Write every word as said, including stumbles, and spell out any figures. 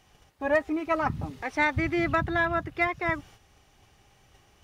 तो रेसिंग के लागतन। अच्छा दीदी बतलाओ तो क्या क्या